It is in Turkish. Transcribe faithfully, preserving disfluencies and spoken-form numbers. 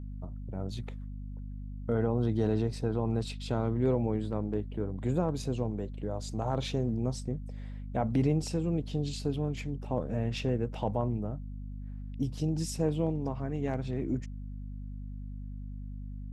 Birazcık. Öyle olunca gelecek sezon ne çıkacağını biliyorum, o yüzden bekliyorum. Güzel bir sezon bekliyor aslında. Her şey nasıl diyeyim? Ya birinci sezon, ikinci sezon şimdi ta, e, şeyde tabanda. İkinci sezonda hani gerçekten üç